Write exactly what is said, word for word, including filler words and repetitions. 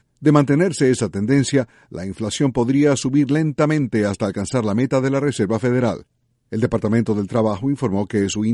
De mantenerse esa tendencia, la inflación podría subir lentamente hasta alcanzar la meta de la Reserva Federal. El Departamento del Trabajo informó que su